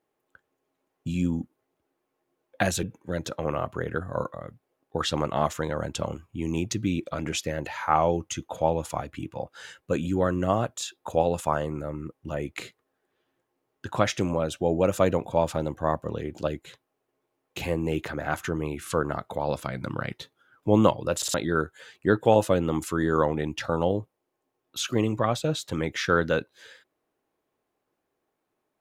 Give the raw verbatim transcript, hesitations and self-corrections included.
you, as a rent-to-own operator or or someone offering a rent-to-own, you need to be understand how to qualify people, but you are not qualifying them like the question was, well, what if I don't qualify them properly? Like, can they come after me for not qualifying them right? Well, no, that's not your, you're qualifying them for your own internal screening process to make sure that